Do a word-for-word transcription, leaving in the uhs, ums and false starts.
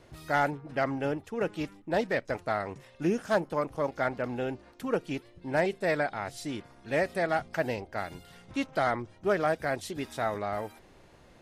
การดำเนินธุรกิจในแบบต่างๆหรือขั้นตอนของการดำเนินธุรกิจในแต่ละอาชีพและแต่ละแขนงการติดตามด้วยรายการชีวิตชาวลาว